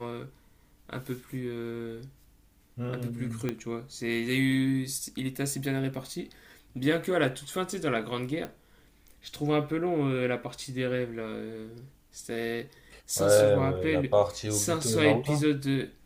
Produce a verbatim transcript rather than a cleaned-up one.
euh, un peu plus euh, un peu plus creux, tu vois. C'est, il, y a eu, il était assez bien réparti. Bien que à la toute fin, tu sais, dans la Grande Guerre, je trouve un peu long euh, la partie des rêves, là. Euh, c'était cinq cents, ouais, je me rappelle, cinq cents épisodes de...